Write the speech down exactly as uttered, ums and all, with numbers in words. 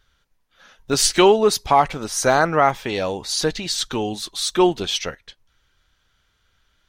The school is part of the San Rafael City Schools school district.